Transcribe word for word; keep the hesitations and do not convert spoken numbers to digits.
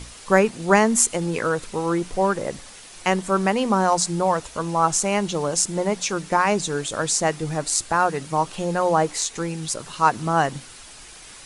Great rents in the earth were reported, and for many miles north from Los Angeles, miniature geysers are said to have spouted volcano-like streams of hot mud.